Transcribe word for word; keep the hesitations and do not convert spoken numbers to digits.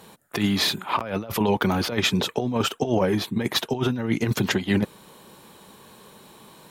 These higher-level organizations almost always mixed ordinary infantry units